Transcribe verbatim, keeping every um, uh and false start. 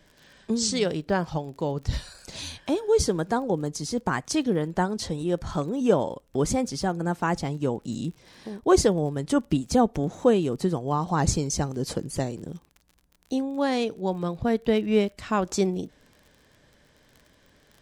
嗯、是有一段鸿沟的。哎，为什么当我们只是把这个人当成一个朋友，我现在只是要跟他发展友谊、嗯、为什么我们就比较不会有这种蛙化现象的存在呢？因为我们会对越靠近你